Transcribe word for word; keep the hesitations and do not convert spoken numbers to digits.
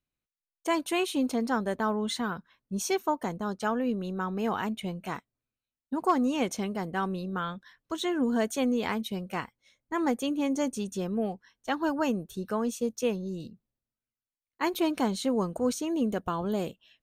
在追寻成长的道路上，你是否感到焦虑、迷茫、没有安全感？如果你也曾感到迷茫，不知如何建立安全感，那么今天这集节目将会为你提供一些建议。安全感是稳固心灵的堡垒，